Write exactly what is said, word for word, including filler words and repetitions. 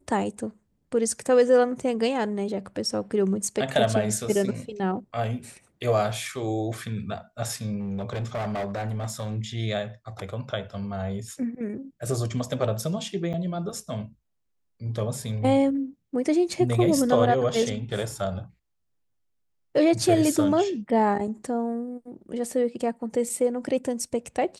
Tá, então. Por isso que talvez ela não tenha ganhado, né? Já que o pessoal criou muita Ah, cara, expectativa mas esperando o assim, final. aí eu acho o final, assim, não querendo falar mal da animação de Attack on Titan, mas Uhum. essas últimas temporadas eu não achei bem animadas, não. Então, assim, É, muita gente nem a reclamou, meu história eu namorado achei mesmo. interessada, Eu já tinha lido o interessante. mangá, então eu já sabia o que que ia acontecer, não criei tanta expectativa.